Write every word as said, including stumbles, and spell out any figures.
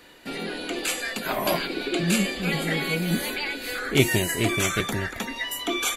एक मिनट एक मिनट एक मिनट